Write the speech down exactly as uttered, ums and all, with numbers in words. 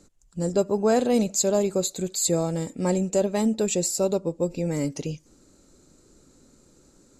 Nel dopoguerra iniziò la ricostruzione, ma l'intervento cessò dopo pochi metri.